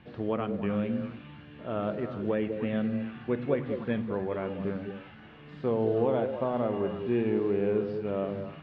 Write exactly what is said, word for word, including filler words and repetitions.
to what I'm doing. Uh, it's way thin. It's way too thin for what I'm doing. So what I thought I would do is uh,